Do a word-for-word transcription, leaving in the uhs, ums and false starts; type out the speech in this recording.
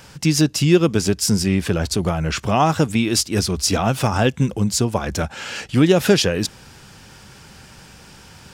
diese Tiere? Besitzen sie vielleicht sogar eine Sprache? Wie ist ihr Sozialverhalten und so weiter? Julia Fischer ist